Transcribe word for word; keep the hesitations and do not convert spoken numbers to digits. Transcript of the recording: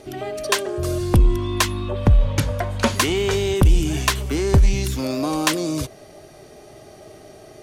Baby, baby, some money.